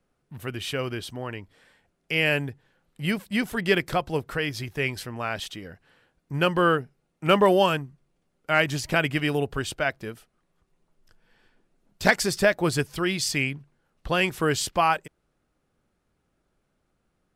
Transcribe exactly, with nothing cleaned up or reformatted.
for the show this morning, and you you forget a couple of crazy things from last year. Number number one, all right, just to kind of give you a little perspective. Texas Tech was a three seed playing for a spot